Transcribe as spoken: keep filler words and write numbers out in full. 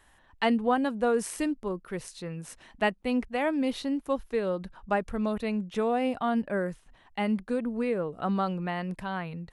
and one of those simple Christians that think their mission fulfilled by promoting joy on earth and goodwill among mankind.